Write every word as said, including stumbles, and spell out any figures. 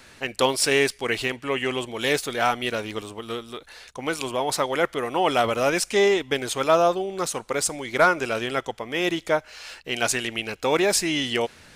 Entonces, por ejemplo, yo los molesto, le ah, mira, digo, los, los, los, ¿cómo es? Los vamos a golear, pero no, la verdad es que Venezuela ha dado una sorpresa muy grande, la dio en la Copa América, en las eliminatorias y yo